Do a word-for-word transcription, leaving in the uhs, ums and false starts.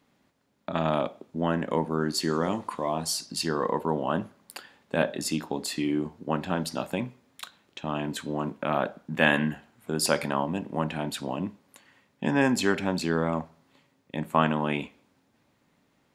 uh, one over zero cross zero over one. That is equal to one times nothing times one, uh, then for the second element, one times one, and then zero times zero, and finally